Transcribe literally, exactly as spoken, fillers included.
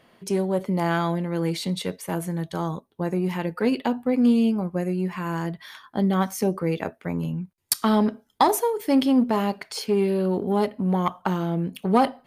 deal with now in relationships as an adult, whether you had a great upbringing or whether you had a not so great upbringing. Um, also thinking back to what mo- um, what